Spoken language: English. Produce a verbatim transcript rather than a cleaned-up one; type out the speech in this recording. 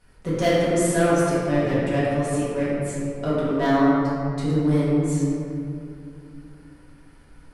The dead themselves declare their dreadful secrets, open-mouthed, to the winds.